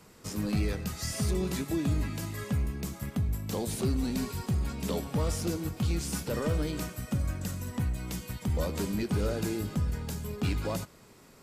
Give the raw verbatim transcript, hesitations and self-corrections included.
Разные судьбы, то сыны, то пасынки страны, под медали и под